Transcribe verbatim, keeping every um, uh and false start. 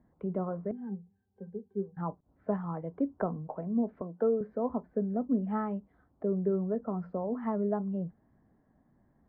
Thì đối với Hằng, tôi biết trường học và họ đã tiếp cận khoảng một phần tư số học sinh lớp mười hai, tương đương với con số hai mươi lăm nghìn.